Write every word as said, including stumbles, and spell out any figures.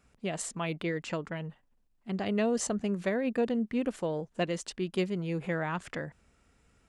Yes, my dear children, and I know something very good and beautiful that is to be given you hereafter.